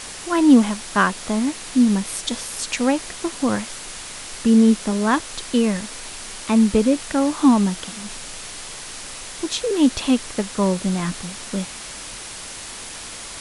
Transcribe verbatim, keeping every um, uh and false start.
When you have got there, you must just strike the horse beneath the left ear and bid it go home again. But you may take the golden apple with you.